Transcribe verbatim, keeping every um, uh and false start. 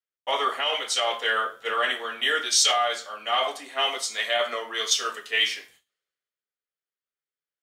other helmets out there that are anywhere near this size are novelty helmets, and they have no real certification.